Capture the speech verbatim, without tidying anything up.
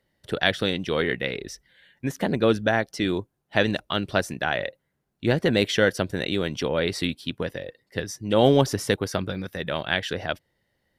to actually enjoy your days. And this kind of goes back to having the unpleasant diet. You have to make sure it's something that you enjoy so you keep with it, because no one wants to stick with something that they don't actually have